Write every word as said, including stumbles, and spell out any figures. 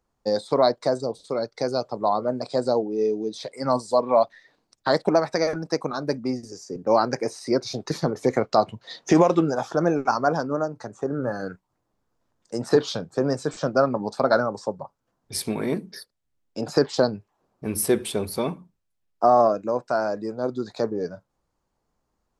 سرعه كذا وسرعه كذا، طب لو عملنا كذا وشقينا الذره، حاجات كلها محتاجه ان انت يكون عندك بيزس، اللي هو عندك اساسيات عشان تفهم الفكره بتاعته. في برضو من الافلام اللي عملها نولان كان فيلم انسبشن. فيلم انسبشن ده انا لما بتفرج عليه انا بصدع. اسمه ايه؟ انسبشن. انسبشن صح؟ اه اللي هو بتاع ليوناردو دي كابريو ده.